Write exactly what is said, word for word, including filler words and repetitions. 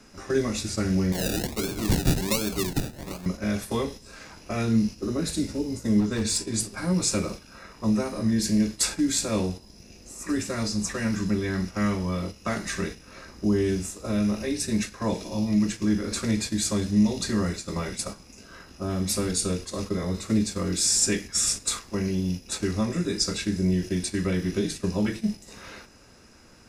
pretty much the same wing, but it is loaded with um, airfoil. Um, but the most important thing with this is the power setup. On that I'm using a two-cell three thousand three hundred milliamp hour battery with an eight inch prop on which, believe it, a twenty-two size multi-rotor motor. Um, so it's a, I've got it on a twenty-two oh six twenty-two hundred. It's actually the new V two Baby Beast from Hobbykin.